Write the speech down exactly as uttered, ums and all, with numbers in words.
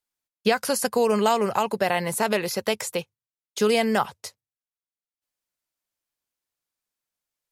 Jaksossa kuulun laulun alkuperäinen sävellys ja teksti Julian Knott.